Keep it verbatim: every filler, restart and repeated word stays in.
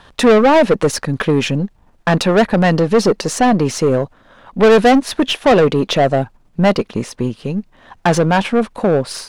To arrive at this conclusion, and to recommend a visit to Sandyseal, were events which followed each other, medically speaking, as a matter of course.